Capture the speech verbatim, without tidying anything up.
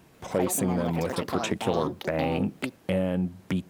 placing them with a particular bank, and because